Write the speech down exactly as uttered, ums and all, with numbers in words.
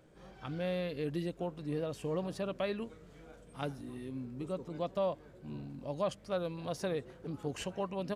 आम ADJ court दुई हजार षोह मसीह पाइलु। आज विगत गत अगस्त मसरे फोक्सो कोर्ट